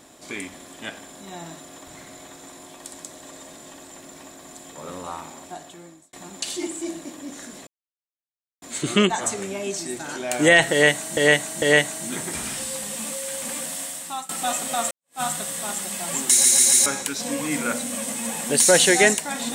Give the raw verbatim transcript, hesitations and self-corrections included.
对，yeah. Yeah. Voila. That drawing's funky. That took me ages, that. Yeah, yeah, yeah, yeah. Faster, faster, faster, faster, faster, faster. Just need less. Less pressure again? Less pressure.